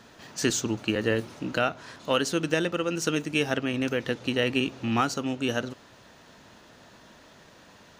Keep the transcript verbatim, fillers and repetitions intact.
से शुरू किया जाएगा और इसमें विद्यालय प्रबंध समिति की हर महीने बैठक की जाएगी। माँ समूह की हर